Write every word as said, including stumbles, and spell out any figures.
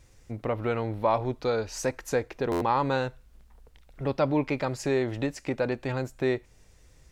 opravdu jenom váhu, to je sekce, kterou máme do tabulky, kam si vždycky tady tyhle ty